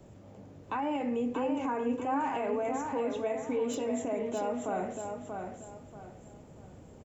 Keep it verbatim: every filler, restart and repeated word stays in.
I am meeting Tamika at West Coast Recreation Center first.